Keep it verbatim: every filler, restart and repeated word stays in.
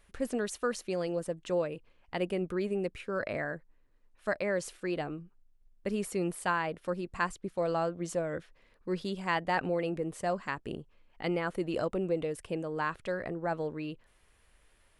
Prisoner's first feeling was of joy at again breathing the pure air, for air is freedom. But he soon sighed, for he passed before La Réserve, where he had that morning been so happy, and now through the open windows came the laughter and revelry